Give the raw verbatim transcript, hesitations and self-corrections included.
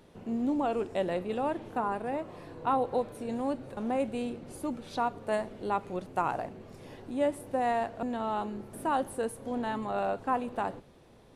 numărul elevilor care au obținut medii sub șapte la purtare. Este un salt, să spunem, calitativ.